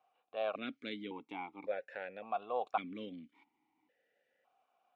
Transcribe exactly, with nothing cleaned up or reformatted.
ได้รับประโยชน์จากราคาน้ำมันโลกต่ำลง